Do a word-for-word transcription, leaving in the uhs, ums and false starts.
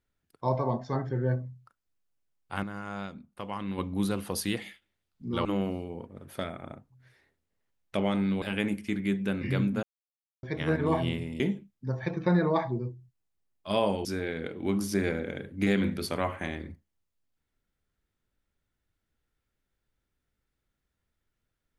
اه طبعا تسمعني في الراب. انا طبعا والجوزة الفصيح لو لا. انه فطبعا اغاني كتير جدا جامدة. في حتة تانية يعني لوحده. ايه. ده في حتة تانية لوحده ده. اه ويجز ويجز جامد بصراحة يعني.